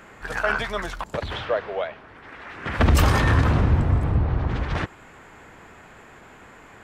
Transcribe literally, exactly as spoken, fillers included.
Defending them is cluster strike away.